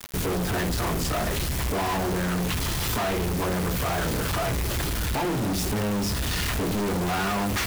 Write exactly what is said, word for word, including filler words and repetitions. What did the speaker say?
full tanks on site while they're fighting whatever fire they're fighting. All of these things that you allow